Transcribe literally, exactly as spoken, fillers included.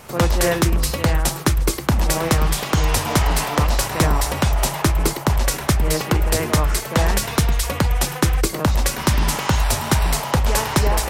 podzielić się moją przyjemnością. Jeśli tego chcesz, to ja, ja.